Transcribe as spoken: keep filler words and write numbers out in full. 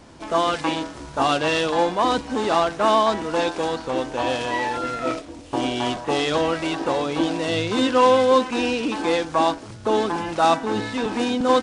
誰誰を待つやらぬれこそで引いて寄り添い音色を聞けば飛んだ不守備の